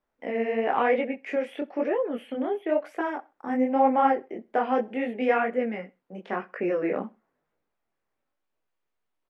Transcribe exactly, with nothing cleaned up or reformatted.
Eee, ayrı bir kürsü kuruyor musunuz yoksa, hani, normal, daha düz bir yerde mi nikâh kıyılıyor?